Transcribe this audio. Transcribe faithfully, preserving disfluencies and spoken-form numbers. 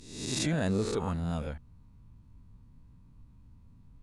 and looked at one another.